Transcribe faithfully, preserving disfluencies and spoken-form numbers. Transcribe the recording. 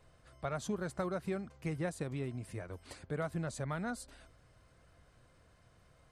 para su restauración, que ya se había iniciado. Pero hace unas semanas